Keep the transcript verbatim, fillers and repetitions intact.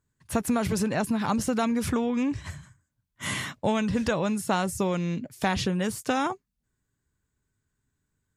Es hat zum Beispiel sind erst nach Amsterdam geflogen und hinter uns saß so ein Fashionista.